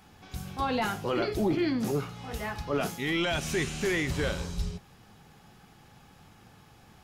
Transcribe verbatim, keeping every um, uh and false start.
Hola. Hola. Uy. Hola. Hola. Las estrellas.